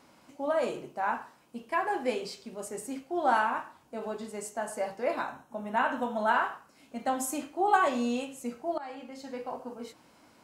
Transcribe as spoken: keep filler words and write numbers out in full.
Circula ele, tá? E cada vez que você circular, eu vou dizer se está certo ou errado. Combinado? Vamos lá? Então, circula aí, circula aí, deixa eu ver qual que eu vou...